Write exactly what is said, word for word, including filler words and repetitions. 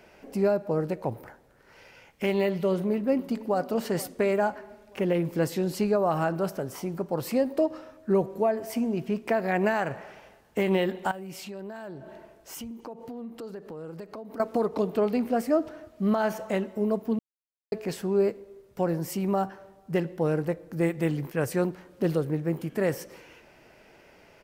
de poder de compra. En el dos mil veinticuatro se espera que la inflación siga bajando hasta el cinco por ciento, lo cual significa ganar en el adicional cinco puntos de poder de compra por control de inflación, más el uno punto nueve que sube por encima del poder de, de, de la inflación del dos mil veintitrés.